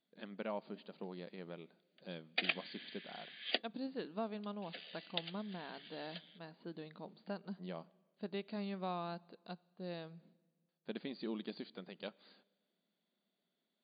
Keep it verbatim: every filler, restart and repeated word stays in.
En bra första fråga är väl eh, vad syftet är. Ja, precis. Vad vill man åstadkomma med, med sidoinkomsten? Ja. För det kan ju vara att... att eh... För det finns ju olika syften, tänker jag.